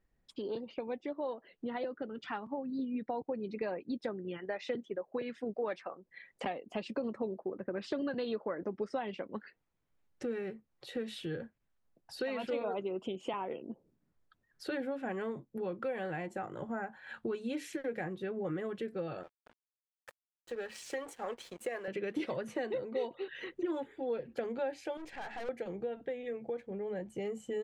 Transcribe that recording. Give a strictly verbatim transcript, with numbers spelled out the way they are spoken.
是什么之后，你还有可能产后抑郁，包括你这个一整年的身体的恢复过程，才才是更痛苦的。可能生的那一会儿都不算什么。对，确实。所以说这个我觉得挺吓人的。所以说，反正我个人来讲的话，我一是感觉我没有这个这个身强体健的这个条件，能够应付整个生产还有整个备孕过程中的艰辛。